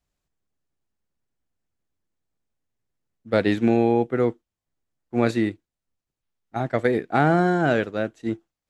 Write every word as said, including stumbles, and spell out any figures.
Barismo, pero ¿cómo así? Ah, café. Ah, verdad, sí.